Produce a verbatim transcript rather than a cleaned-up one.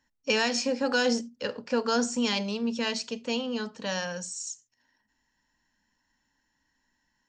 Eu acho que o que eu gosto, eu- o que eu gosto em anime, que eu acho que tem em outras.